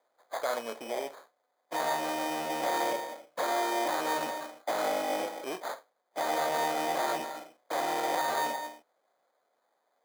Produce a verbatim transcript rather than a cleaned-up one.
Starting with the eighth. Oops.